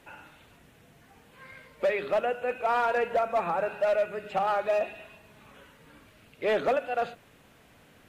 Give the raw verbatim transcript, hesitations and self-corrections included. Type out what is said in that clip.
भाई गलत कार जब हर तरफ छा गए, ये गलत रस्ता